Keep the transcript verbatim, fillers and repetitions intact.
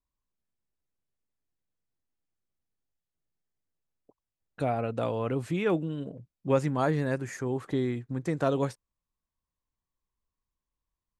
Cara, da hora. Eu vi algum, algumas imagens, né, do show, fiquei muito tentado. Eu gosto